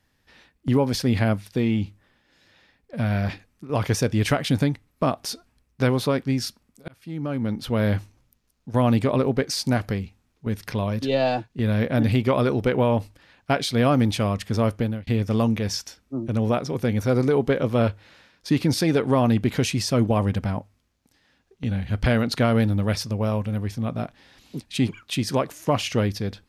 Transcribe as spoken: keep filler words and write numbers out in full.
You obviously have the, uh, like I said, the attraction thing, but there was like these a few moments where Rani got a little bit snappy with Clyde. Yeah. You know, and he got a little bit, well, actually I'm in charge because I've been here the longest mm. and all that sort of thing. It's had a little bit of a, so you can see that Rani, because she's so worried about, you know, her parents going and the rest of the world and everything like that, she she's like frustrated